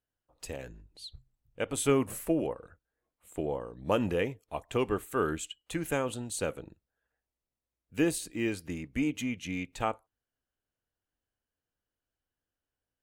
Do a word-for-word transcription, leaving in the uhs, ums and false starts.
tens. Episode four for Monday, October first, two thousand seven. This is the B G G Top